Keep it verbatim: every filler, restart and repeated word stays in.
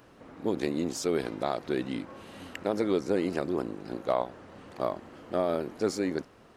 目前引起社会很大的对立，那这个这影响度很很高啊，那这是一个